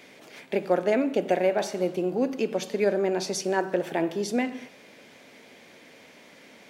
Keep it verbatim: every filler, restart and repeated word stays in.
Recordem que Terré va ser detingut i posteriorment assassinat pel franquisme